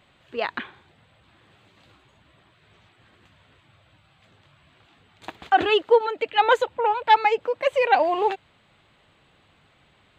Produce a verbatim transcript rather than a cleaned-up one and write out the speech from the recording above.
เปียaray ko, muntik na masok ang kamay ko kasi Raulo.